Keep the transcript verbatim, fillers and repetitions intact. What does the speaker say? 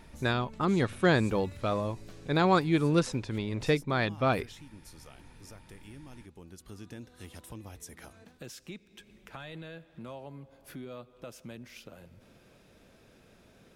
Now, I'm your friend, old fellow, and I want you to listen to me and take my advice. Es gibt keine Norm für das Menschsein.